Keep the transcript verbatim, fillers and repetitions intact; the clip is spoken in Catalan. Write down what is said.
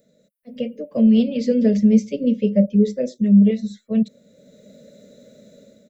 Aquest document és un dels més significatius dels nombrosos fons.